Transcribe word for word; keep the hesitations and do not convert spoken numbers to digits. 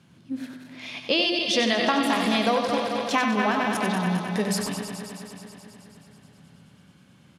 Et je ne pense à rien d'autre qu'à moi parce que j'en ai besoin.